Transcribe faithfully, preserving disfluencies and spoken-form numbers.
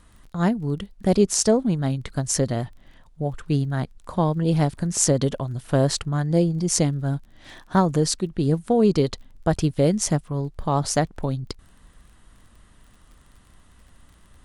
I would that it still remained to consider what we might calmly have considered on the first Monday in December, how this could be avoided, but events have rolled past that point.